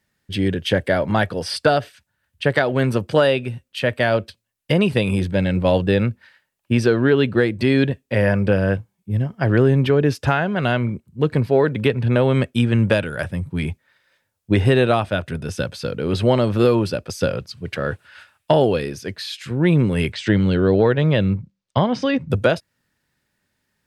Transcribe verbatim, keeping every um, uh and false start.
you to check out Michael's stuff, check out Winds of Plague, check out anything he's been involved in. He's a really great dude, and uh, you know, I really enjoyed his time, and I'm looking forward to getting to know him even better. I think we we hit it off after this episode. It was one of those episodes which are always extremely, extremely rewarding, and honestly, the best.